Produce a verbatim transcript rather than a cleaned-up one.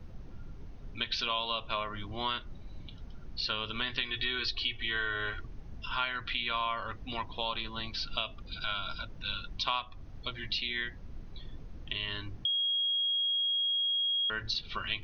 mix it all up however you want. So the main thing to do is keep your higher P R or more quality links up uh, at the top of your tier, and words for anchor